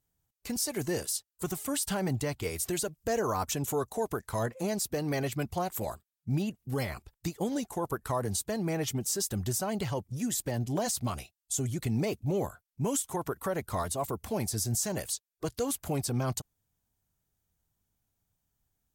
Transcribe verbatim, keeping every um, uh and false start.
Consider this. For the first time in decades, there's a better option for a corporate card and spend management platform. Meet Ramp, the only corporate card and spend management system designed to help you spend less money so you can make more. Most corporate credit cards offer points as incentives, but those points amount to